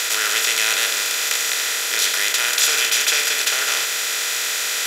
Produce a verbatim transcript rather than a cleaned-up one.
threw everything at it, and it was a great time. So did you take the guitar down?